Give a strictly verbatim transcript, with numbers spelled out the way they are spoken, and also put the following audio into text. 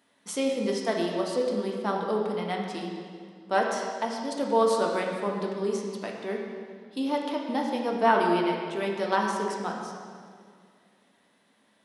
The safe in the study was certainly found open and empty, but, as Mister Bolsover informed the police inspector, he had kept nothing of value in it during the last six months.